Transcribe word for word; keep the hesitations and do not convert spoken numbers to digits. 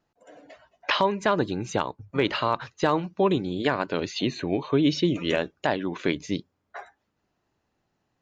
汤加的影响为他将波利尼亚的习俗和一些语言带入斐济。